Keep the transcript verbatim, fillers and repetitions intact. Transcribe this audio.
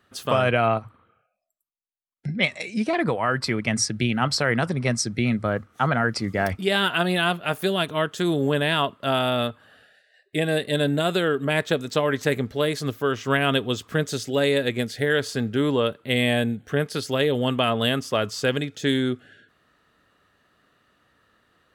It's fine. But uh, man, you got to go R two against Sabine. I'm sorry, nothing against Sabine, but I'm an R two guy. Yeah, I mean, I I feel like R two will win out. Uh, in a in another matchup that's already taken place in the first round, it was Princess Leia against Harris Syndulla, and Princess Leia won by a landslide, seventy-two